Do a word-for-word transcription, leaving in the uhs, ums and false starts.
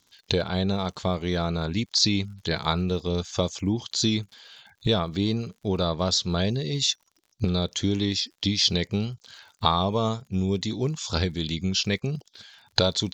Der eine Aquarianer liebt sie, der andere verflucht sie. Ja, wen oder was meine ich? Natürlich die Schnecken, aber nur die unfreiwilligen Schnecken. Dazu